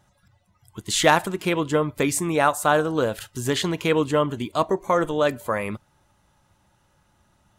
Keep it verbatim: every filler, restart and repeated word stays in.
With the shaft of the cable drum facing the outside of the lift, position the cable drum to the upper part of the leg frame.